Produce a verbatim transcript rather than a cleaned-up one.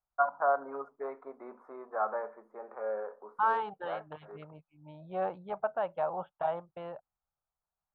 था न्यूज़ पे कि डीप सी ज़्यादा एफिशिएंट है, उससे नहीं नहीं नहीं नहीं नहीं नहीं नहीं, ये ये पता है क्या उस टाइम पे